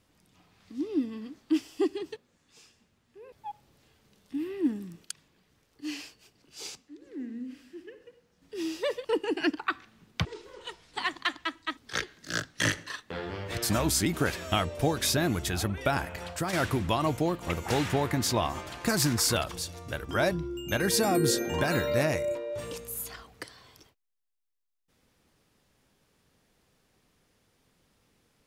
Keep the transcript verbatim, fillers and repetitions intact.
Mm. Mm. Mm. It's no secret, our pork sandwiches are back. Try our Cubano pork or the pulled pork and slaw. Cousin Subs. Better bread, better subs, better day. It's so good.